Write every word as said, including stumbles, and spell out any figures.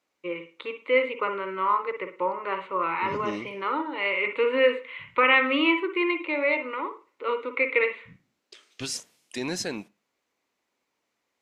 Que quites y cuando no, que te pongas o algo Ujú. así, ¿no? Eh, entonces, para mí eso tiene que ver, ¿no? ¿O tú qué crees? Pues tiene sentido